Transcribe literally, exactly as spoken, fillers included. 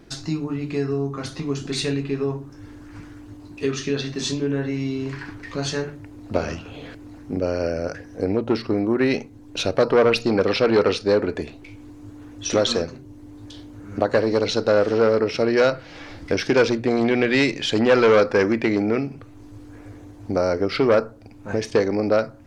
Kastigurik edo, kastigo espezialik edo euskera zaiten zinduenari klasean? Bai, ba, enmutuzko inguri zapatu arrasti Rosario arrastea aurretik, klasean. Bakarrik arrasteta Rosarioa, euskera zaiten ginduneri seinale bat egite gindun, ba, gauzu bat, maizteak emon da,